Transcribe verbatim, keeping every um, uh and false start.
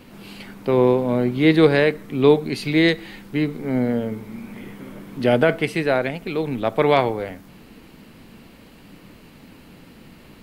तो ये जो है लोग इसलिए भी ज़्यादा केसेस आ रहे हैं कि लोग लापरवाह हो गए हैं।